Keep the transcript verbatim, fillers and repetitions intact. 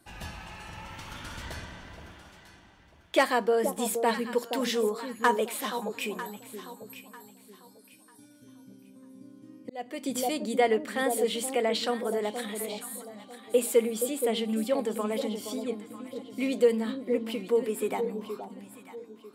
Carabosse disparut pour toujours avec sa rancune. La petite fée guida le prince jusqu'à la chambre de la princesse. Et celui-ci, s'agenouillant devant la jeune fille, lui donna le plus beau baiser d'amour.